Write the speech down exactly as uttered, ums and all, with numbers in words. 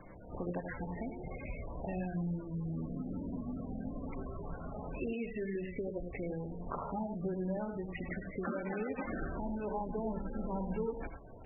comme ça français. Et je le fais avec euh, grand bonheur depuis toutes ces années, en me rendant aussi dans d'autres